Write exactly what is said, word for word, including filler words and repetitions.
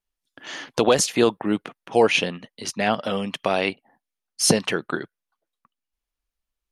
The Westfield Group portion is now owned by Scentre Group.